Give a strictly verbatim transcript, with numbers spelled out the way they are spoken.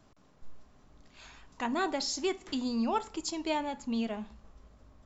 канада швец и юниорский чемпионат мира